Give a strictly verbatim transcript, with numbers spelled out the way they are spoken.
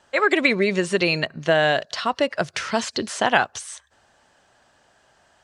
Today we're going to be revisiting the topic of trusted setups.